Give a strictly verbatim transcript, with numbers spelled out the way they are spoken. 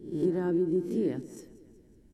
graviditet.